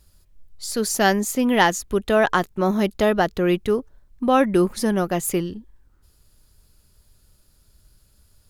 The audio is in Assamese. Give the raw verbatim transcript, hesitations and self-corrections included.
সুশান্ত সিং ৰাজপুতৰ আত্মহত্যাৰ বাতৰিটো বৰ দুখজনক আছিল।